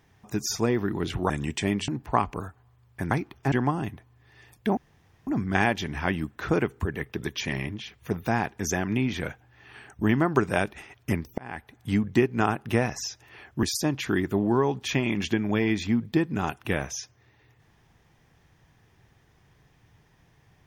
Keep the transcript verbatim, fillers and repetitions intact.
that slavery was right and you changed it proper and right in your mind. Don't imagine how you could have predicted the change, for that is amnesia. Remember that, in fact, you did not guess. For a century, the world changed in ways you did not guess.